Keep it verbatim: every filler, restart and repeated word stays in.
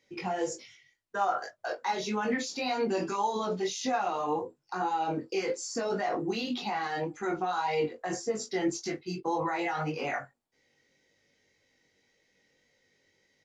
because the as you understand the goal of the show, um, it's so that we can provide assistance to people right on the air.